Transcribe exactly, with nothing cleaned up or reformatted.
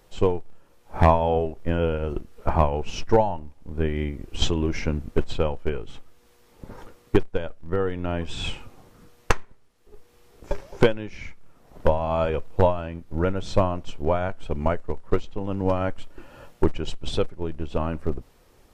So how, uh, how strong the solution itself is. Get that very nice finish by applying Renaissance wax, a microcrystalline wax, which is specifically designed for the